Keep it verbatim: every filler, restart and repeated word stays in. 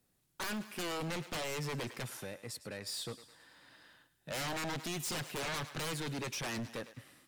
anche nel paese del caffè espresso. È una notizia che ho appreso di recente.